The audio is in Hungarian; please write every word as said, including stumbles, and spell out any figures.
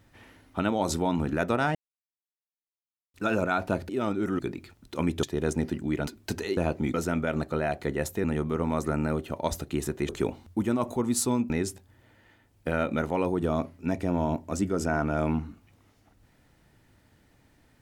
hanem az van, hogy ledarálják, ledarálták, ilyen örülködik, amit azt éreznéd, hogy újra. Tehát, tehát még az embernek a lelke, hogy ezt nagyobb öröm az lenne, hogyha azt a készítést jó. Ugyanakkor viszont nézd, mert valahogy a, nekem a, az igazán